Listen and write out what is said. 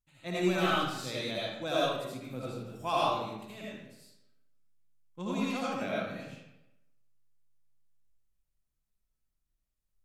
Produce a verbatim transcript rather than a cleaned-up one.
And he went on to say that, well, it's because of the quality of candidates. Well, who are you talking about, Mitch?